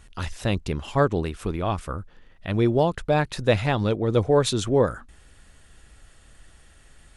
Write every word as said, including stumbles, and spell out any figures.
I thanked him heartily for the offer, and we walked back to the hamlet where the horses were.